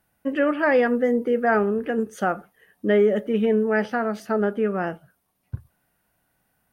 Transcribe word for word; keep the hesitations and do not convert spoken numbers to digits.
Unrhyw rhai am fynd i fewn gyntaf, neu ydy hi'n well aros tan y diwedd?